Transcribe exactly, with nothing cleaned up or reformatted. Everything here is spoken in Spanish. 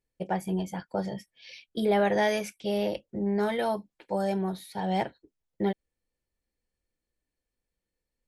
que pasen esas cosas. Y la verdad es que no lo podemos saber. No